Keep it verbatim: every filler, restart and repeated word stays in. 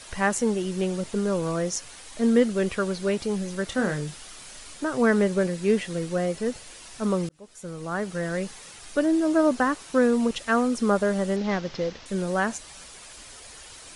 passing the evening with the Milroys, and Midwinter was waiting his return. Not where Midwinter usually waited, among the books in the library, but in the little back room which Alan's mother had inhabited in the last